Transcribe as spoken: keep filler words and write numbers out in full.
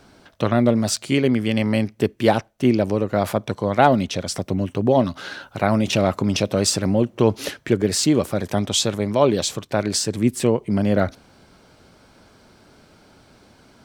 Tornando al maschile, mi viene in mente Piatti, il lavoro che aveva fatto con Raonic era stato molto buono. Raonic aveva cominciato a essere molto più aggressivo, a fare tanto serve in volley, a sfruttare il servizio in maniera